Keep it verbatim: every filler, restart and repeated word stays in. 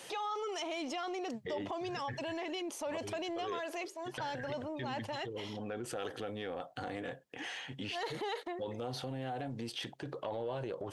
O anın heyecanıyla dopamin, adrenalin, serotonin ne varsa hepsini salgıladın zaten. Hormonları salgılanıyor. Aynen. İşte ondan sonra Yaren biz çıktık ama var ya o